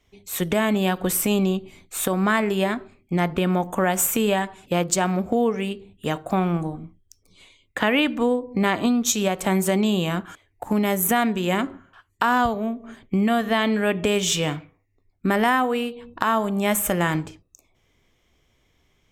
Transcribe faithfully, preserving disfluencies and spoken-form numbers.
Sudani ya Kusini, Somalia na Demokrasia ya Jamhuri ya Kongo. Karibu na nchi ya Tanzania kuna Zambia au Northern Rhodesia, Malawi au Nyasaland.